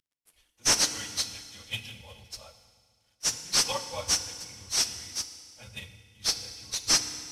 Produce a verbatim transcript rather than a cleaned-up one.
This is where you select your engine model type. Simply start by selecting your series, and then you select your specific